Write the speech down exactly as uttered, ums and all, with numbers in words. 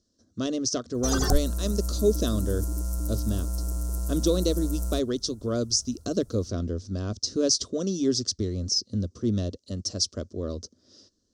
My name is Doctor Ryan Gray, and I'm the co-founder of Mapped. I'm joined every week by Rachel Grubbs, the other co-founder of Mapped, who has twenty years experience in the pre-med and test prep world.